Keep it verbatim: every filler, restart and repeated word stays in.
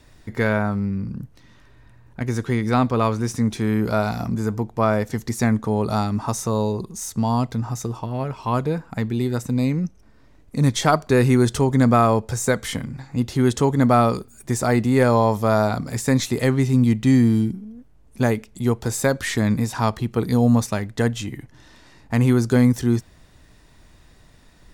Like, um, I guess a quick example, I was listening to, um, there's a book by fifty cent called um, Hustle Smart and Hustle Hard, Harder, I believe that's the name. In a chapter, he was talking about perception. He, he was talking about this idea of um, essentially everything you do, like your perception is how people almost like judge you. And he was going through